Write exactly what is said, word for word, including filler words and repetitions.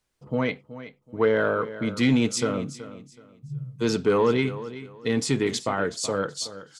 point where we do need some visibility into the expired certs.